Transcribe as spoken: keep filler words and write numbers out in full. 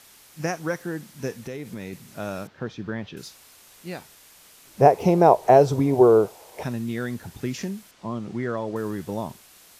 that record that Dave made, uh, Curse Your Branches. Yeah. That came out as we were kind of nearing completion on We Are All Where We Belong.